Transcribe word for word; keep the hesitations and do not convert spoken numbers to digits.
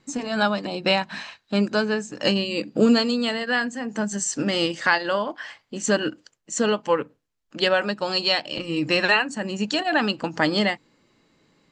Sería una buena idea. Entonces, eh, una niña de danza, entonces me jaló y sol- solo por llevarme con ella eh, de danza, ni siquiera era mi compañera.